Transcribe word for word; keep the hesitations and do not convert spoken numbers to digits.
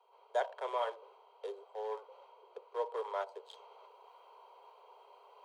That command is called the proper message.